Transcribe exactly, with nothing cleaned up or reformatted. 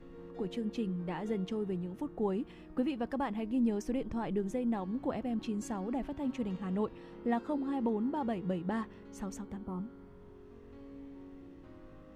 của chương trình đã dần trôi về những phút cuối. Quý vị và các bạn hãy ghi nhớ số điện thoại đường dây nóng của ép em chín sáu Đài Phát thanh Truyền hình Hà Nội là không hai bốn ba bảy bảy ba sáu sáu tám tám.